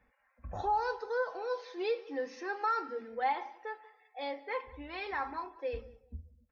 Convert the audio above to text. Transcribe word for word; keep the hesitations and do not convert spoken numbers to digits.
Prendre ensuite le chemin de l'ouest et effectuer la montée.